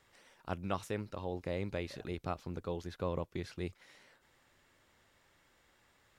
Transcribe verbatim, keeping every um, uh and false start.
had nothing the whole game, basically, yeah. apart from the goals they scored, obviously.